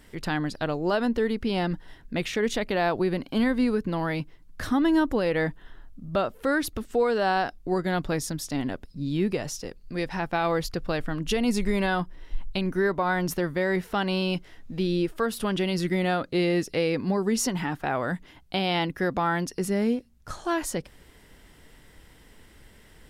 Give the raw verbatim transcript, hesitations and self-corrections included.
Your timers at eleven thirty p.m. Make sure to check it out. We have an interview with Nori coming up later. But first, before that, we're going to play some stand-up. You guessed it. We have half hours to play from Jenny Zagrino and Greer Barnes. They're very funny. The first one, Jenny Zagrino, is a more recent half hour, and Greer Barnes is a classic.